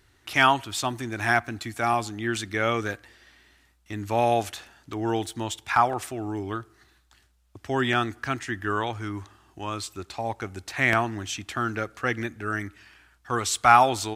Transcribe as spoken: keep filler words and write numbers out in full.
account of something that happened two thousand years ago that involved the world's most powerful ruler, a poor young country girl who was the talk of the town when she turned up pregnant during her espousal